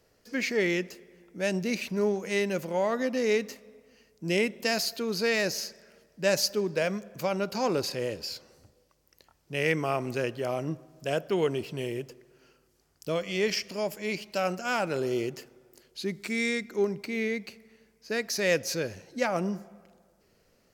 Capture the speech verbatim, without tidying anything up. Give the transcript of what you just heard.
Bescheid, wenn dich nu eine Frage deed, nicht, dass du siehst, dass du dem von der Tolle siehst. Nee, Mam, sagt Jan, das tue ich nicht. Da erst drauf ich dann Adelheid. Sie kiek und kiek, sechs Sätze. Jan,